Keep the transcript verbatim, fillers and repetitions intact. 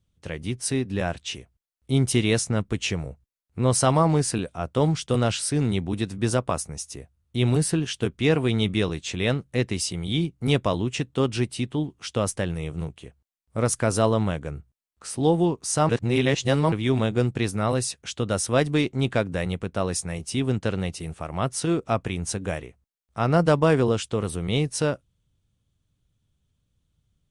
Традиции для Арчи. Интересно, почему. Но сама мысль о том, что наш сын не будет в безопасности, и мысль, что первый небелый член этой семьи не получит тот же титул, что остальные внуки, рассказала Меган. К слову, сам интервью Меган призналась, что до свадьбы никогда не пыталась найти в интернете информацию о принце Гарри. Она добавила, что, разумеется,